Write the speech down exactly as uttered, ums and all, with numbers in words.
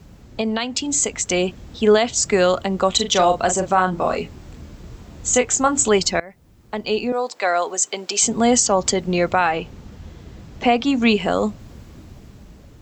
In nineteen sixty, he left school and got a job as a van boy. Six months later, an eight-year-old girl was indecently assaulted nearby. Peggy Rehill,